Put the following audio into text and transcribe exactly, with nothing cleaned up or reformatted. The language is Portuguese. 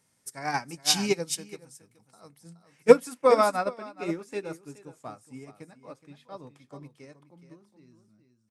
Ah, mentira, não sei o que. Eu não preciso, eu não preciso provar nada pra ninguém. Eu sei das coisas que eu faço. E é aquele negócio que a gente falou, que come quieto, come duas vezes.